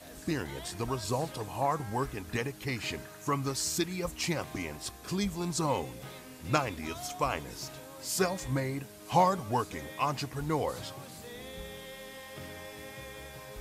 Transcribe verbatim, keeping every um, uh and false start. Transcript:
Experience the result of hard work and dedication from the City of Champions, Cleveland's own, ninetieth's finest, self-made, hard-working entrepreneurs